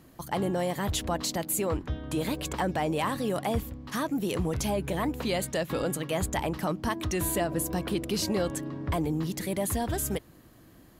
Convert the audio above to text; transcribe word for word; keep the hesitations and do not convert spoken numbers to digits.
Auch eine neue Radsportstation. Direkt am Balneario elf haben wir im Hotel Grand Fiesta für unsere Gäste ein kompaktes Servicepaket geschnürt. Einen Mieträderservice mit